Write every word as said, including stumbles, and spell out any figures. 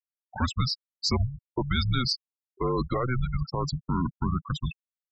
Christmas. So a business uh, got into advertising for, for the Christmas